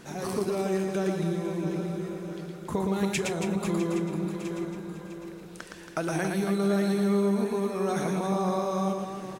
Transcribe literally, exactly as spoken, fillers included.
خدای قیوم کمکم کن. الحی القیوم الرحمن